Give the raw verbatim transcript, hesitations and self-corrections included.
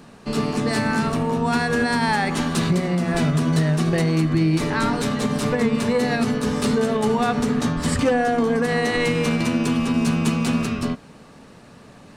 Now while I can, and maybe I'll just fade him so obscurity.